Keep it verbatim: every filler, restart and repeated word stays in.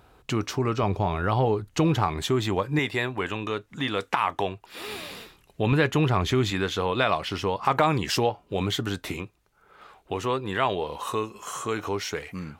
就出了状况，然后中场休息，我那天伟忠哥立了大功。我们在中场休息的时候，赖老师说：“阿刚，你说我们是不是停？”我说：“你让我喝喝一口水，嗯，